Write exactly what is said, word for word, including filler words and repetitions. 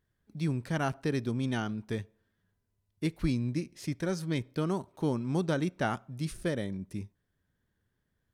di un carattere dominante e quindi si trasmettono con modalità differenti.